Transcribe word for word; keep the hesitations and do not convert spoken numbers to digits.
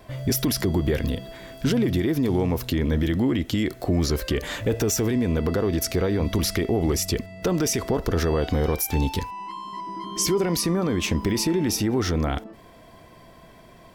из Тульской губернии. Жили в деревне Ломовки на берегу реки Кузовки. Это современный Богородицкий район Тульской области. Там до сих пор проживают мои родственники. С Федором Семеновичем переселились его жена.